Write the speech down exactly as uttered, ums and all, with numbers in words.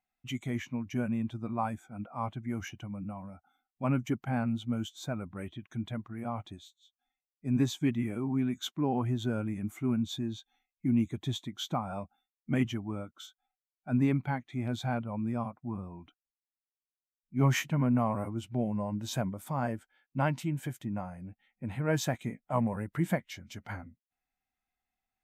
educational journey into the life and art of Yoshitomo Nara, one of Japan's most celebrated contemporary artists. In this video, we'll explore his early influences, unique artistic style, major works, and the impact he has had on the art world. Yoshitomo Nara was born on December fifth, nineteen fifty-nine, in Hirosaki, Aomori Prefecture, Japan.